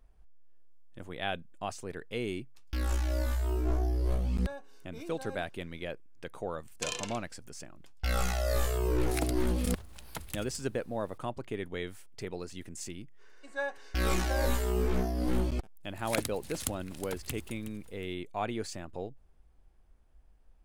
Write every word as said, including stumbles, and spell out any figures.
And if we add oscillator A and the filter back in, we get the core of the harmonics of the sound. Now this is a bit more of a complicated wave table, as you can see. And how I built this one was taking a audio sample